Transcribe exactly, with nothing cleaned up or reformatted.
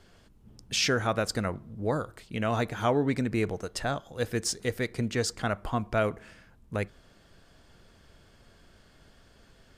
sure how that's going to work. You know, like how are we going to be able to tell if it's, if it can just kind of pump out like